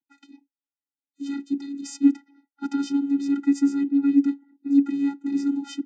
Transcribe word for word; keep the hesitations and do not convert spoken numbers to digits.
Яркий плебисцит, отраженный в зеркальце заднего вида, неприятно резанувший